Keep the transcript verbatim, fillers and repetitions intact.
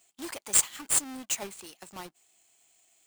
Look at this handsome new trophy of my